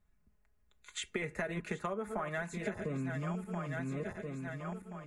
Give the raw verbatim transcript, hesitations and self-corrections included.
بهترین کتاب فایننسی که خوندی؟